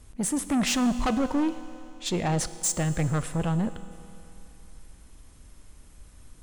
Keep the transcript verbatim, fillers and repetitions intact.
Is this thing shown publicly? She asked, stamping her foot on it.